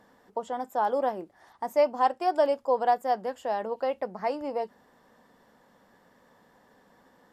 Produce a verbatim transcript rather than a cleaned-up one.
उपोषण चालू राहील असे भारतीय दलित कोबराचे अध्यक्ष ॲडव्होकेट भाई विवेक